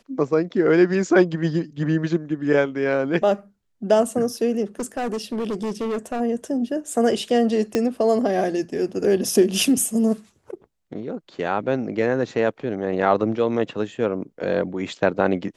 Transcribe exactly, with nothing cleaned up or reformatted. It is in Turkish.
Da sanki öyle bir insan gibi gibiymişim gibi geldi yani. Bak ben sana söyleyeyim. Kız kardeşim böyle gece yatağa yatınca sana işkence ettiğini falan hayal ediyordur. Öyle söyleyeyim sana. Yok ya, ben genelde şey yapıyorum yani, yardımcı olmaya çalışıyorum e, bu işlerde hani gi-